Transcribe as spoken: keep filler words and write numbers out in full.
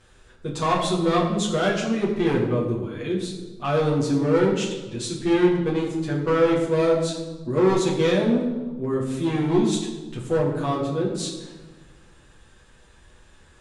The tops of mountains gradually appeared above the waves, islands emerged, disappeared beneath temporary floods, rose again, were fused to form continents,